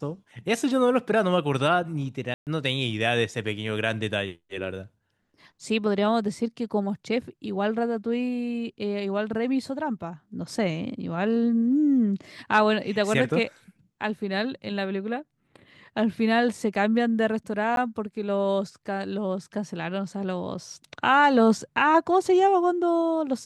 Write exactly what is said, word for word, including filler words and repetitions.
Exacto. Eso yo no me lo esperaba, no me acordaba ni literal, no tenía idea de ese pequeño gran detalle, la verdad. Sí, podríamos decir que como chef, igual Ratatouille, eh, igual Remy hizo trampa. No sé, ¿eh? Igual. mm. Ah, bueno, ¿y te acuerdas ¿Cierto? que al final, en la película, al final se cambian de restaurante porque los, ca- los cancelaron, o sea, los... Ah, los... Ah, ¿cómo se llama cuando los